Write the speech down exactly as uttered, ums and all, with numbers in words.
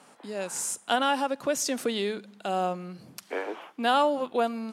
Yes, and I have a question for you. Um, yes. Now, when